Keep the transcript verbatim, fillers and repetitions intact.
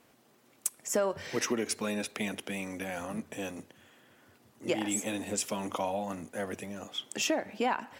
So, which would explain his pants being down and yes. meeting and his phone call and everything else. Sure, yeah.